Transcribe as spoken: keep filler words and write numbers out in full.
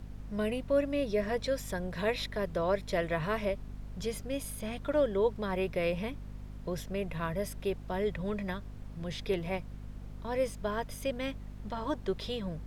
मणिपुर में यह जो संघर्ष का दौर चल रहा है, जिसमें सैकड़ों लोग मारे गए हैं, उसमें ढाढ़स के पल ढूंढना मुश्किल है और इस बात से मैं बहुत दुखी हूँ।